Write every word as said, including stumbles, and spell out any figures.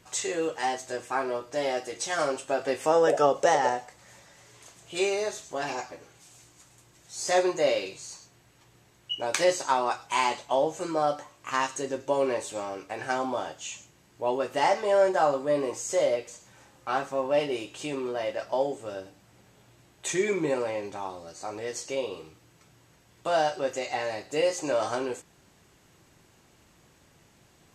two as the final day of the challenge, but before we go back, here's what happened. Seven days. Now this I will add all of them up after the bonus round, and how much? Well, with that million dollar win in six, I've already accumulated over two million dollars on this game. But with the an additional one hundred